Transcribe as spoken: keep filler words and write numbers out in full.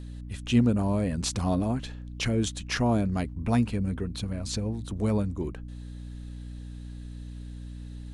If Jim and I and Starlight chose to try and make blank immigrants of ourselves, well and good.